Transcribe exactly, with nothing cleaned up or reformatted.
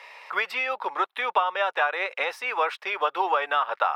ક્વિજીયુક મૃત્યુ પામ્યા ત્યારે એંસી વર્ષથી વધુ વયના હતા.